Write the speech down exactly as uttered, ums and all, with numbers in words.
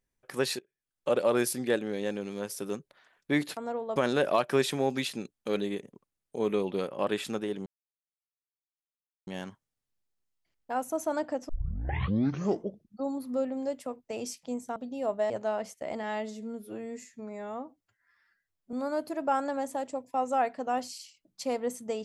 Arkadaş ar arayasım gelmiyor yani üniversiteden. Büyük ihtimalle arkadaşım olduğu için öyle öyle oluyor. Arayışında değilim yani. Ya aslında sana katıldığımız bölümde çok değişik insan biliyor ve ya da işte enerjimiz uyuşmuyor. Bundan ötürü ben de mesela çok fazla arkadaş çevresi değişti.